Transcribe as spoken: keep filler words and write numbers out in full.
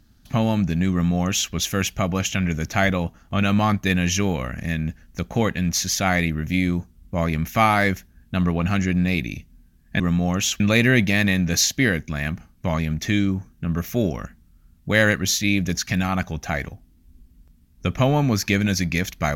poem, The New Remorse, was first published under the title Un Amant en Azur in The Court and Society Review, Volume five, number one hundred eighty, and Remorse, and later again in The Spirit Lamp, Volume two, number four, where it received its canonical title. The poem was given as a gift by